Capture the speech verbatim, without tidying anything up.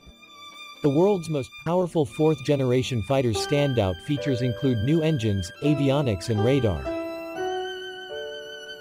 The world's most powerful fourth-generation fighter's standout features include new engines, avionics and radar.